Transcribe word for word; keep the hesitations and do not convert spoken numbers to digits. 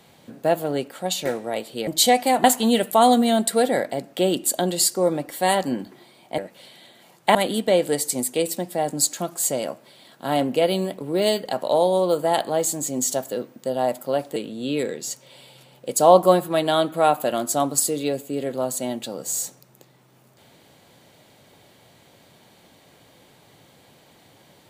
Beverly Crusher right here. And check out, I'm asking you to follow me on Twitter at Gates underscore McFadden. At my eBay listings, Gates McFadden's trunk sale. I am getting rid of all of that licensing stuff that, that I have collected years. It's all going for my nonprofit, Ensemble Studio Theater Los Angeles.